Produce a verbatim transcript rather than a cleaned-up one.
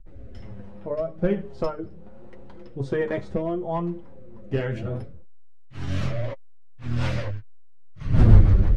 All right, Pete, so we'll see you next time on Garage Show.